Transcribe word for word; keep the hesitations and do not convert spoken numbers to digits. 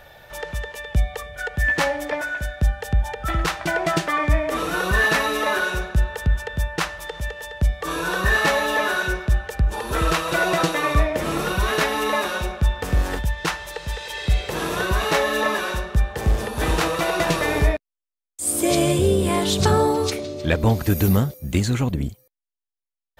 La banque de demain, dès aujourd'hui.